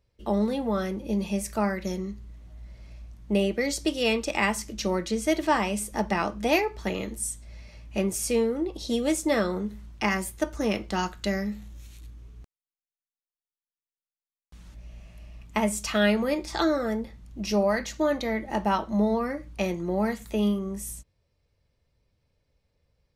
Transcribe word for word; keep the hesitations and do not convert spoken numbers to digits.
only one in his garden. Neighbors began to ask George's advice about their plants, and soon he was known as the plant doctor. As time went on, George wondered about more and more things.